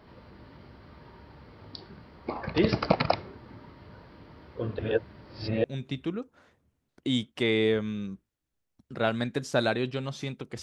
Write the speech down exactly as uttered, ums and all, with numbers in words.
Artist. Un título y que um, realmente el salario yo no siento que